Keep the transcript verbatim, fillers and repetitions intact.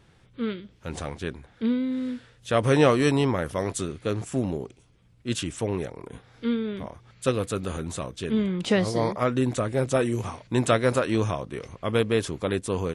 嗯，很常见。嗯，小朋友愿意买房子跟父母一起奉养呢，嗯，哦，这个真的很少见。嗯，确实。啊，恁查囝再友好，恁查囝再友好着，啊，要买厝跟你做伙